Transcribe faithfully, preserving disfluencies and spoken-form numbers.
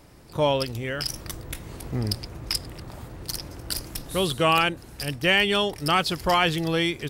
calling here. Hmm. Phil's gone, and Daniel, not surprisingly, is